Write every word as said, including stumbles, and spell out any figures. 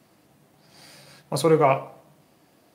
まあ、それが